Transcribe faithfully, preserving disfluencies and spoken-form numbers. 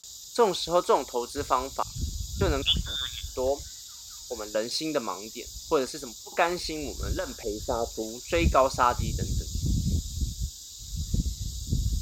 这种时候，这种投资方法就能很多我们人心的盲点，或者是什么不甘心，我们认赔杀出、追高杀低等等。